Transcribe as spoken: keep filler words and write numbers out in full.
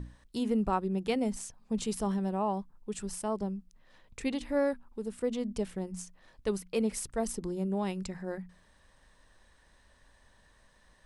Even Bobby McGinnis, when she saw him at all, which was seldom, treated her with a frigid difference that was inexpressibly annoying to her.